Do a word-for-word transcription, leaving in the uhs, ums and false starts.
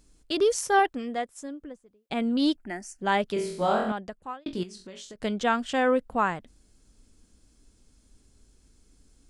It is certain that simplicity and meekness, like his, were not the qualities which the conjuncture required.